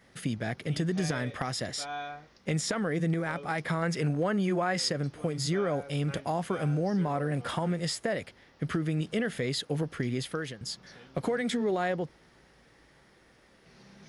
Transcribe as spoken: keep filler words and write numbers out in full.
feedback into the design process. In summary, the new app icons in One U I seven point oh aim to offer a more modern and calming aesthetic, improving the interface over previous versions. According to reliable